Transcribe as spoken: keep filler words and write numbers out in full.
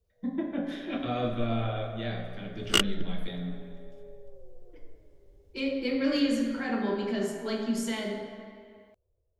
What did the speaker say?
of uh, yeah, of kind of the journey of my family. It it really is incredible because, like you said,